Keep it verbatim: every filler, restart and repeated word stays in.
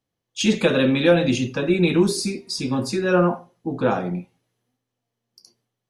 Circa tre milioni di cittadini russi si considerano ucraini.